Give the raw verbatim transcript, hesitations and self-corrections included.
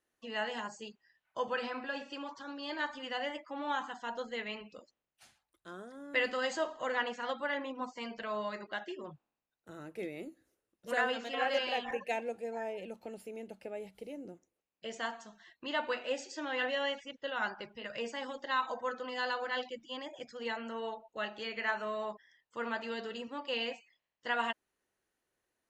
actividades así. O, por ejemplo, hicimos también actividades de como azafatos de eventos. Ah, Pero todo eso organizado por el mismo centro educativo. ah, qué bien. O sea, Una una visión manera de de... practicar lo que vai- los conocimientos que vais adquiriendo. Exacto. Mira, pues eso se me había olvidado decírtelo antes, pero esa es otra oportunidad laboral que tienes estudiando cualquier grado formativo de turismo, que es trabajar